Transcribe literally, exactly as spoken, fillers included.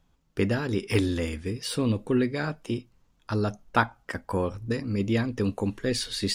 Pedali e leve sono collegati all'attaccacorde mediante un complesso sistema